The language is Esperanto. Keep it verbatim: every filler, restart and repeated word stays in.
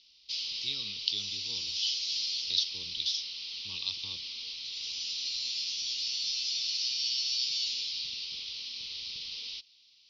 Tion kion vi volos, respondis malafable.